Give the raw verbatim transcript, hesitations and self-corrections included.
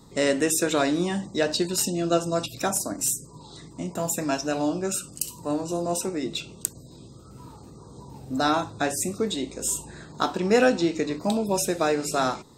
é, dê seu joinha e ative o sininho das notificações. Então, sem mais delongas, vamos ao nosso vídeo. Dá as cinco dicas. A primeira dica de como você vai usar